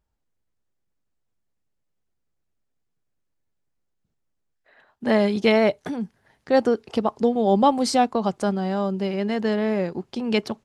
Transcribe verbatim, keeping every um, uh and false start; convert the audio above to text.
네, 이게 그래도 이렇게 막 너무 어마무시할 것 같잖아요. 근데 얘네들을 웃긴 게 조금